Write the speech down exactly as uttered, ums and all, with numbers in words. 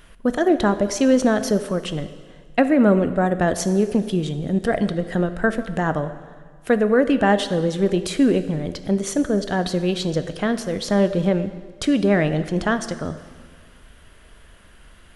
With other topics, he was not so fortunate. Every moment brought about some new confusion and threatened to become a perfect babel, for the worthy bachelor was really too ignorant, and the simplest observations of the counselor sounded to him too daring and fantastical.